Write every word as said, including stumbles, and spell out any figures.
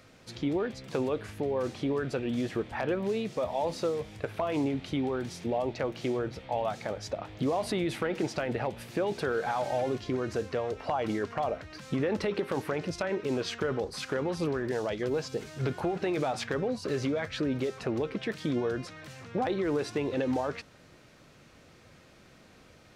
Keywords to look for keywords that are used repetitively, but also to find new keywords, long tail keywords, all that kind of stuff. You also use Frankenstein to help filter out all the keywords that don't apply to your product. You then take it from Frankenstein into Scribbles. Scribbles is where you're going to write your listing. The cool thing about Scribbles is you actually get to look at your keywords, write your listing, and it marks